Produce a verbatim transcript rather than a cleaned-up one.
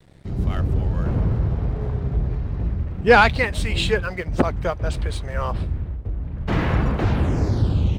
Fire forward. Yeah, I can't see shit. I'm getting fucked up. That's pissing me off.